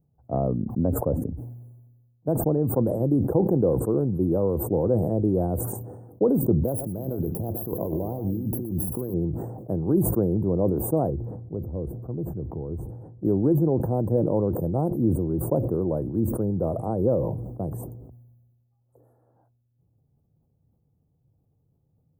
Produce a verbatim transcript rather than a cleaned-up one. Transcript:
Um, next question. Next one in from Andy Kokendorfer in Villara, Florida. Andy asks, what is the best manner to capture a live YouTube stream and restream to another site, with host permission, of course? The original content owner cannot use a reflector like restream dot i o. Thanks.